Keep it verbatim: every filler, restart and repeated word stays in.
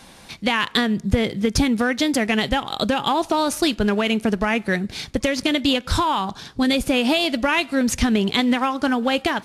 that um, the, the ten virgins are going to, they'll, they'll all fall asleep when they're waiting for the bridegroom. But there's going to be a call when they say, hey, the bridegroom's coming, and they're all going to wake up.